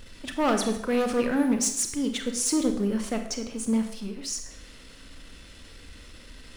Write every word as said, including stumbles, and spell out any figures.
It was with gravely earnest speech which suitably affected his nephews.